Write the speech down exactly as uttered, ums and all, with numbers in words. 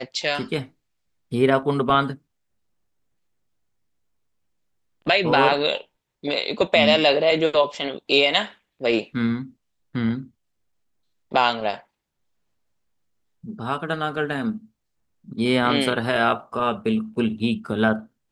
अच्छा। ठीक है, हीराकुंड बांध। भाई और बाघ, मेरे को पहला हम्म लग रहा है जो ऑप्शन ए है ना, वही हम्म हम्म बांगड़ा। भाखड़ा नागल डैम, ये आंसर हम्म। है आपका बिल्कुल ही गलत।